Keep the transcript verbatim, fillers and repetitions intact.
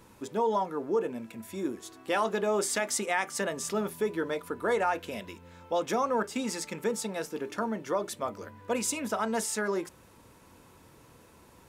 was no longer wooden and confused. Gal Gadot's sexy accent and slim figure make for great eye candy, while Joan Ortiz is convincing as the determined drug smuggler, but he seems to unnecessarily